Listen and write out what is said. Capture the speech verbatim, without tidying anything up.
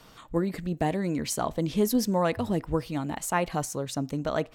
where you could be bettering yourself. And his was more like, oh, like working on that side hustle or something. But like